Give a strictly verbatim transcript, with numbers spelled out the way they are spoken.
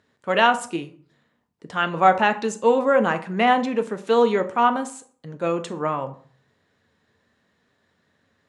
Twardowski, the time of our pact is over, and I command you to fulfill your promise and go to Rome.